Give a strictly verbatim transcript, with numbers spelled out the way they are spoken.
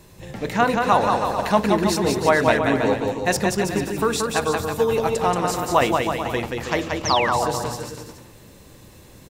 Makani Power, a company recently acquired by Google, has completed the first ever fully autonomous flight of a kite power system.